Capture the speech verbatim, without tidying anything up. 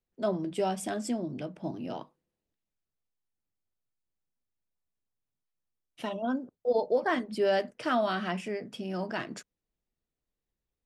那我们就要相信我们的朋友。反正我我感觉看完还是挺有感触。